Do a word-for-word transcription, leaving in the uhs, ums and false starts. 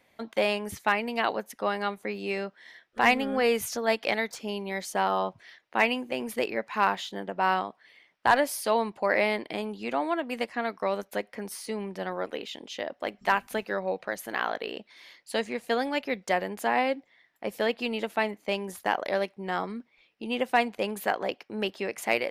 things, finding out what's going on for you, finding mm-hmm. ways to like entertain yourself, finding things that you're passionate about. That is so important, and you don't want to be the kind of girl that's like consumed in a relationship. Like that's like your whole personality. So if you're feeling like you're dead inside, I feel like you need to find things that are like numb. You need to find things that like make you excited.